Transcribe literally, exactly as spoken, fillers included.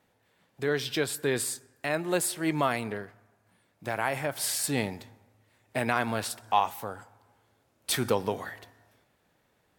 there's just this endless reminder that I have sinned and I must offer to the Lord.